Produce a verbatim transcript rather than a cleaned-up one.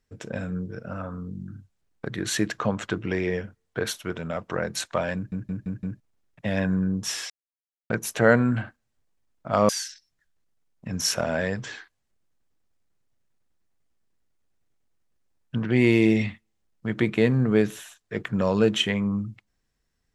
and um, but you sit comfortably, best with an upright spine. And let's turn out inside. And we we begin with acknowledging